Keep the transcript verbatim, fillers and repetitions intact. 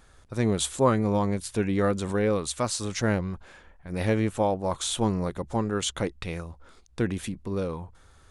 The thing was flying along its thirty yards of rail as fast as a tram, and the heavy fall blocks swung like a ponderous kite tail, thirty feet below.